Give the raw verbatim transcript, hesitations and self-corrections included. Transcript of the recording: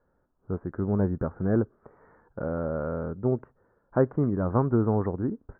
Ça c'est que mon avis personnel. Euh, donc Hakim il a vingt-deux ans aujourd'hui, parce